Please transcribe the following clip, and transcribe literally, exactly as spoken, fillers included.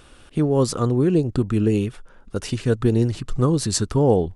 He was unwilling to believe that he had been in hypnosis at all.